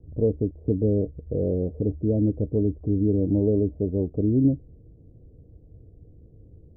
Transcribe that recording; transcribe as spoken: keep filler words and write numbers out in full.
просять, щоб християни католицької віри молилися за Україну.